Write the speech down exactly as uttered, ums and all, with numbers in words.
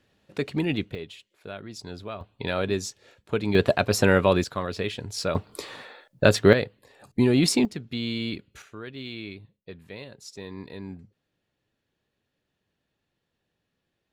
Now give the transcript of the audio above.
the community page for that reason as well. You know, it is putting you at the epicenter of all these conversations. So that's great. You know, you seem to be pretty advanced in in